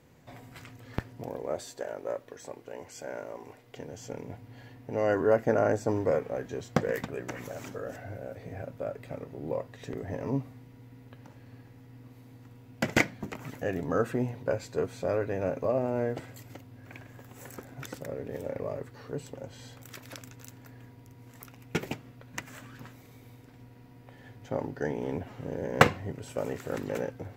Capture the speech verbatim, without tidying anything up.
more or less stand up or something. Sam Kinison. You know, I recognize him, but I just vaguely remember uh, he had that kind of look to him. Eddie Murphy, Best of Saturday Night Live. Saturday Night Live Christmas. Tom Green, eh, he was funny for a minute.